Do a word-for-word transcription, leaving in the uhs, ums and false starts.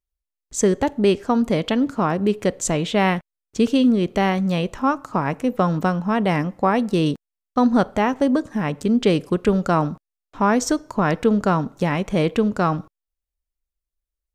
Sự tách biệt không thể tránh khỏi bi kịch xảy ra chỉ khi người ta nhảy thoát khỏi cái vòng văn hóa đảng quái dị, không hợp tác với bức hại chính trị của Trung Cộng, thoái xuất khỏi Trung Cộng, giải thể Trung Cộng.